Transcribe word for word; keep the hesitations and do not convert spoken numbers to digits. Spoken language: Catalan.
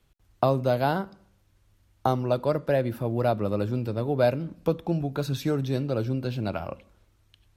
El degà, amb l'acord previ favorable de la Junta de Govern, pot convocar sessió urgent de la Junta General.